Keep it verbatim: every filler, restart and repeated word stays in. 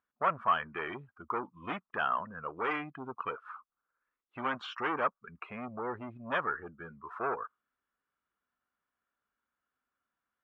One fine day the goat leaped down and away to the cliff. He went straight up and came where he never had been before.